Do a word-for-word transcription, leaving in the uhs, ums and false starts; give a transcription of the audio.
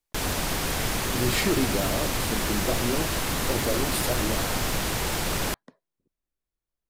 Les shurigas sont une variante du pantalon sariya.